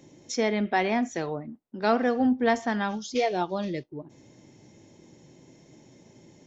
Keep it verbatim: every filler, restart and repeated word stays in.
etxearen parean zegoen, gaur egun Plaza Nagusia dagoen lekuan.